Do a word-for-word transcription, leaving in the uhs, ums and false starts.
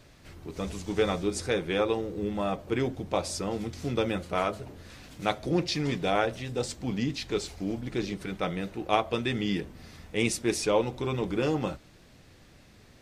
Portanto, os governadores revelam uma preocupação muito fundamentada na continuidade das políticas públicas de enfrentamento à pandemia, em especial no cronograma